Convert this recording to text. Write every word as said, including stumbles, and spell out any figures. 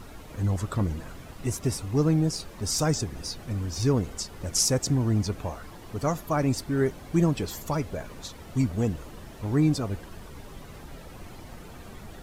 and overcoming them. It's this willingness, decisiveness, and resilience that sets Marines apart. With our fighting spirit, we don't just fight battles, we win them. Marines are the